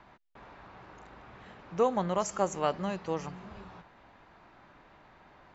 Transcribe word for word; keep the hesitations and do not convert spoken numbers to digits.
дома ну рассказывай одно и тоже